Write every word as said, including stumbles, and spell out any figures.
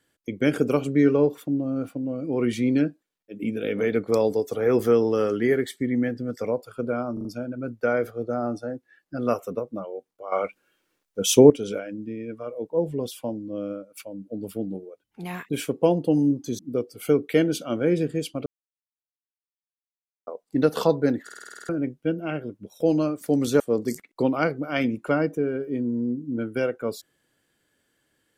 Ik ben gedragsbioloog van, uh, van uh, origine. En iedereen weet ook wel dat er heel veel uh, leerexperimenten met ratten gedaan zijn en met duiven gedaan zijn. En laten dat nou een paar uh, soorten zijn die, waar ook overlast van, uh, van ondervonden wordt. Ja. Dus verpand om het is, dat er veel kennis aanwezig is, maar dat... in dat gat ben ik en ik ben eigenlijk begonnen voor mezelf, want ik kon eigenlijk mijn ei niet kwijt uh, in mijn werk als